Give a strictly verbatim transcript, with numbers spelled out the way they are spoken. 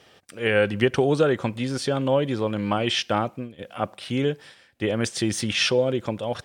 Äh, die Virtuosa, die kommt dieses Jahr neu, die soll im Mai starten ab Kiel. Die M S C Seashore, die kommt auch